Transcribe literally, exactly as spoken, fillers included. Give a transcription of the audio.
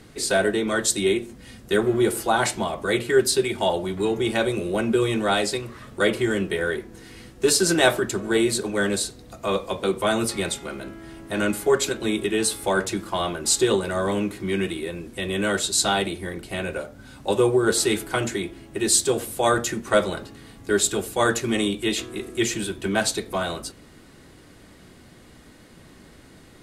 Saturday, March the eighth, there will be a flash mob right here at City Hall. We will be having One Billion Rising right here in Barrie. This is an effort to raise awareness uh, about violence against women, and unfortunately it is far too common still in our own community and, and in our society here in Canada. Although we're a safe country, it is still far too prevalent. There are still far too many is- issues of domestic violence.